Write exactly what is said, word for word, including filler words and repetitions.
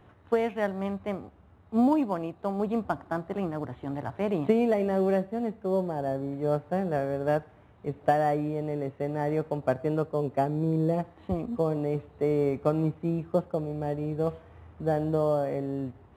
fue realmente muy bonito, muy impactante la inauguración de la feria. Sí, la inauguración estuvo maravillosa, la verdad, estar ahí en el escenario compartiendo con Camila, sí. con, este, con mis hijos, con mi marido, dando el